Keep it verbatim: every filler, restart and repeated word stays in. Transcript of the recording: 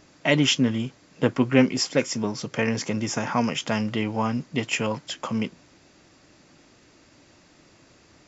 Additionally, the programme is flexible so parents can decide how much time they want their child to commit.